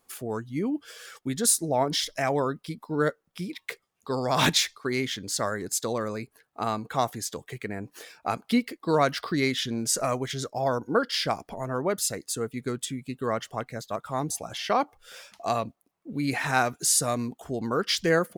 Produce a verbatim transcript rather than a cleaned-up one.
for you. We just launched our Geek, Geek Garage Creations. Sorry, it's still early. Um, coffee's still kicking in. Um, Geek Garage Creations, uh, which is our merch shop on our website. So if you go to geek garage podcast dot com slash shop, um, we have some cool merch there